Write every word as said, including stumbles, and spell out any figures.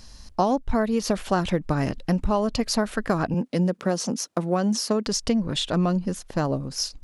All parties are flattered by it, and politics are forgotten in the presence of one so distinguished among his fellows.